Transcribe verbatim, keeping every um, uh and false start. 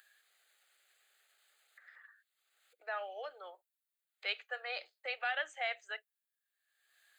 Da ONU, tem que também. Tem várias raps aqui.